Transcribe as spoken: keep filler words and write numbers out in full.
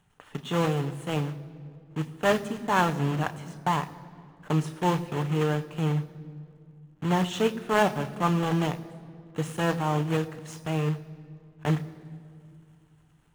for joy and sing. With thirty thousand at his back comes forth your hero king. Now shake forever from your neck the servile yoke of Spain, and